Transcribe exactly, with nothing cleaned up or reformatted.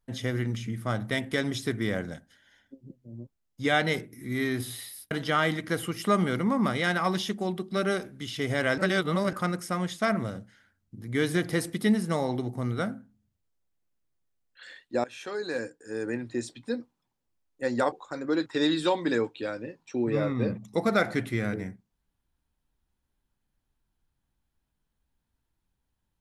çevrilmiş bir ifade. Denk gelmiştir bir yerde. Hı hı. Yani e, cahillikle suçlamıyorum ama yani alışık oldukları bir şey herhalde. Biliyordun ama kanıksamışlar mı? Gözleri tespitiniz ne oldu bu konuda? Ya şöyle e, benim tespitim yani yok hani böyle televizyon bile yok yani çoğu yerde. Hmm, o kadar kötü yani.